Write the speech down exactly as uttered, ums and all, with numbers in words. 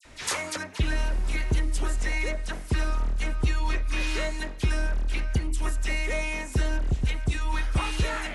In the club, getting twisted, hit the floor. If you with me in the club, getting twisted, hands up. If you with me in the